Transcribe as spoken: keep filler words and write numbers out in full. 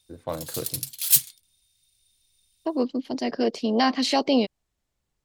放在客厅。它不是放在客厅，那它需要电源。